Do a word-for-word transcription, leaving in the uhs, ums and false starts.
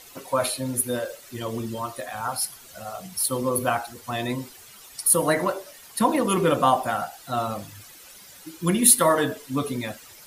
the questions that, you know, we want to ask. Um, so it goes back to the planning. So like what, tell me a little bit about that. Um, when you started looking at